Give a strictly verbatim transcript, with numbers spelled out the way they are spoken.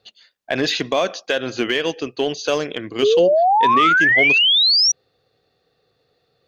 en is gebouwd tijdens de wereldtentoonstelling in Brussel in negentienhonderd.